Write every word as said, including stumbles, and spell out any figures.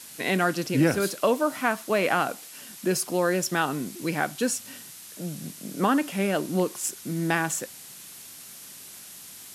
in Argentina. Yes. So it's over halfway up this glorious mountain we have. Just Mauna Kea looks massive.